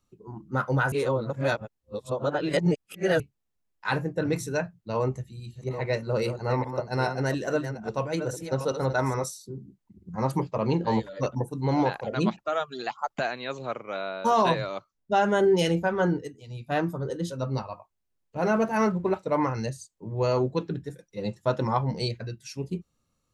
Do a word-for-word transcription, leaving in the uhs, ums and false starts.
مع ومع ايه هو النفع بدأ لان كده. عارف انت الميكس ده، لو انت في في حاجه اللي هو ايه، انا محت... انا انا الادب بطبعي، بس في نفس الوقت انا بتعامل مع ناس مع ناس محترمين، او ايوه ايوه المفروض ان هم انا محترمين. محترم حتى ان يظهر آه، شيء اه اه فمن يعني فمن يعني فاهم، فما نقلش ادبنا على بعض. فانا بتعامل بكل احترام مع الناس، و... وكنت بتفق يعني اتفقت معاهم ايه، حددت شروطي.